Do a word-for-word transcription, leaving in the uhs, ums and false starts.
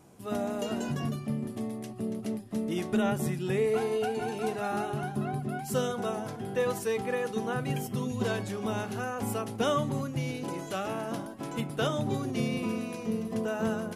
E brasileira, samba, teu segredo na mistura de uma raça tão bonita e tão bonita.